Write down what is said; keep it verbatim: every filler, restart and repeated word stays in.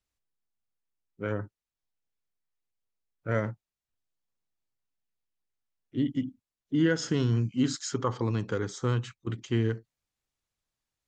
É, é. E, e, e, assim, isso que você está falando é interessante, porque